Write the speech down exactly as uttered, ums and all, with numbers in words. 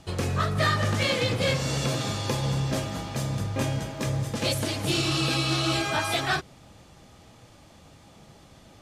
Октябрь впереди. И среди во всех